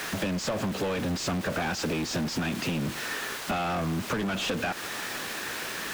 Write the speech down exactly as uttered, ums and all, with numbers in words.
I've been self-employed in some capacity since nineteen. Um, pretty much at that